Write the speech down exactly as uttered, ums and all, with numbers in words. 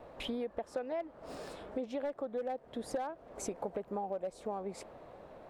puis personnel. Mais je dirais qu'au-delà de tout ça, c'est complètement en relation avec